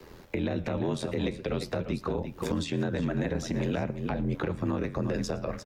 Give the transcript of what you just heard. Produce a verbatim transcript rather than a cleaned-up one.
El altavoz electrostático funciona de manera similar al micrófono de condensador.